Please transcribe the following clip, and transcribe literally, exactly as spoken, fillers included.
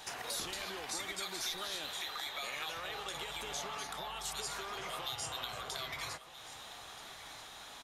Samuel bringing in the slant. And they're able to get this one across the thirty-five.